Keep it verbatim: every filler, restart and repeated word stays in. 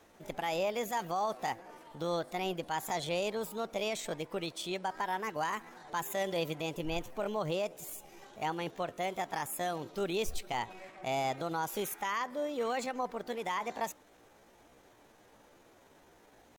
Para eles, a volta do trem de passageiros no trecho de Curitiba a Paranaguá, passando evidentemente por Morretes. É uma importante atração turística é, do nosso estado e hoje é uma oportunidade para